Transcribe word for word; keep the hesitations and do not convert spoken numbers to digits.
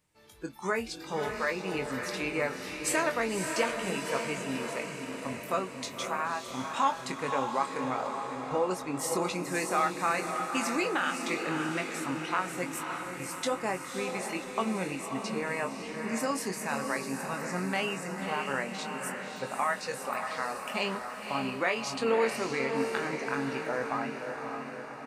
The great Paul Brady is in studio, celebrating decades of his music, from folk to trad, from pop to good old rock and roll. Paul has been sorting through his archive, he's remastered and remixed some classics, he's dug out previously unreleased material, and he's also celebrating some of his amazing collaborations with artists like Carole King, Bonnie Raitt, Dolores O'Riordan and Andy Irvine.